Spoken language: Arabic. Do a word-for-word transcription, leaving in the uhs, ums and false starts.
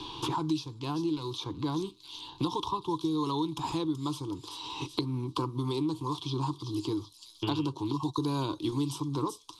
في حد يشجعني؟ لو تشجعني ناخد خطوه كده. ولو انت حابب مثلا انت بما انك ما رحتش دهب قبل كده اخدك ونروحوا كده يومين صد رد،